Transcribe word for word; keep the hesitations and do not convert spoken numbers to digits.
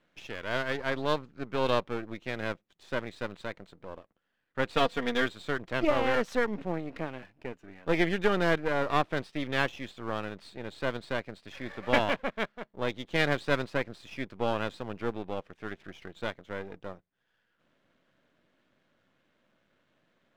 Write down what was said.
shit. I, I love the build-up, but we can't have seventy-seven seconds of build-up. Fred Seltzer, I mean, there's a certain tempo yeah, there. Yeah, at a certain point, you kind of get to the end. Like, if you're doing that uh, offense Steve Nash used to run, and it's, you know, seven seconds to shoot the ball, like, you can't have seven seconds to shoot the ball and have someone dribble the ball for thirty-three straight seconds, right? It does.